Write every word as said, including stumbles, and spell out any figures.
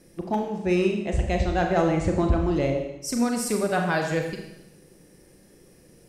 do como vem essa questão da violência contra a mulher. Simone Silva, da Rádio F.